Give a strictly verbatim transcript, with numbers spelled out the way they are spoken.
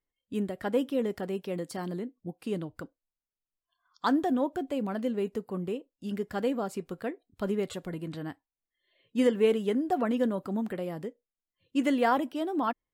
இந்த கதை கேளு கதை கேளு சேனலின் முக்கிய நோக்கம். அந்த நோக்கத்தை மனதில் வைத்துக்கொண்டே இங்கு கதை வாசிப்புகள் பதிவேற்றப்படுகின்றன. இதில் வேறு எந்த வணிக நோக்கமும் கிடையாது. இதில் யாருக்கேனும்